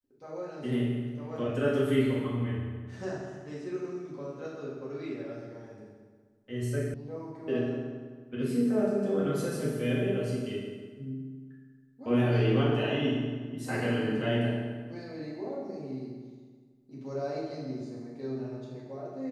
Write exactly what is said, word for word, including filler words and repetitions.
Está bueno eso, Tiene está bueno. contrato fijo, más o menos. Le hicieron un contrato de por vida, básicamente. Exacto. Mirá vos, qué bueno. Pero sí está bastante bueno, se hace en febrero, así que mm, Bueno, podés voy a, averiguarte ahí y voy sacar a, una entradita. voy a averiguarme y, y por ahí, ¿quién dice? Me quedo una noche de cuartel.